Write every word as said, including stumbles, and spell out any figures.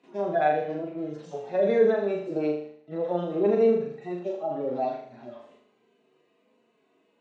more valuable than it needs to be, heavier than it needs to be, and you're only limiting the potential of your life and health.